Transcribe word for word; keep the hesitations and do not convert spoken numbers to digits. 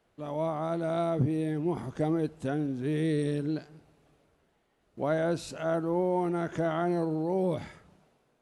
وعلا في محكم التنزيل: ويسألونك عن الروح